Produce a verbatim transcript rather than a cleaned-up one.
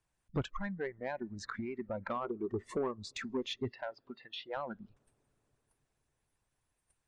But primary matter was created by God under the forms to which it has potentiality.